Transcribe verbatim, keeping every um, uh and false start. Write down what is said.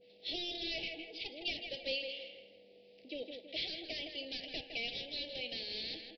ฮ่าฉันอยากจะไปอยู่ท่ามกลางหิมะกับแกมากๆเลยนะ